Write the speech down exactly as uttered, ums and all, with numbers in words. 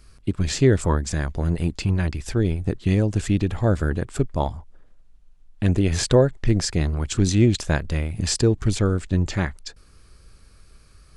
It was here, for example, in eighteen ninety-three that Yale defeated Harvard at football. And the historic pigskin which was used that day is still preserved intact.